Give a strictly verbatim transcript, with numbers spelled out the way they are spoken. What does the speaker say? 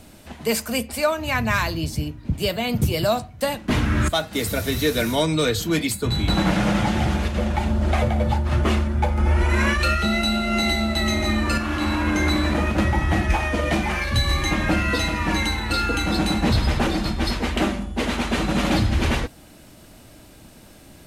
Descrizioni e analisi di eventi e lotte, fatti e strategie del mondo e sue distopie.